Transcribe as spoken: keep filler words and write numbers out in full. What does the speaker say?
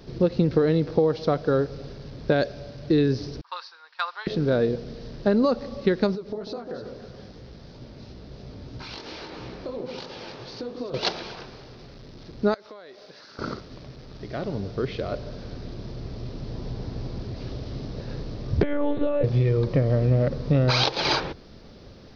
looking for any pore sucker that is close to the calibration value. And look, here comes a pore sucker. Oh, so close. Not quite. They got him on the first shot. If you turn it, yeah.